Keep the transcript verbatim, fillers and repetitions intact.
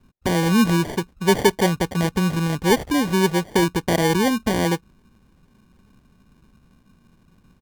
Além disso, você conta com atendimento exclusivo feito para orientá-lo